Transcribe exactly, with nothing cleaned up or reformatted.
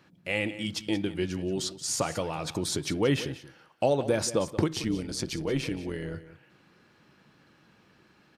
and each individual's psychological situation. All of that stuff puts you in a situation where